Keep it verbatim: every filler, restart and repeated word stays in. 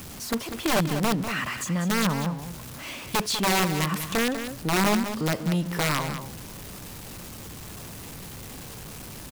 속 해피엔딩은 바라진 않아요. It's your laughter won't let me go.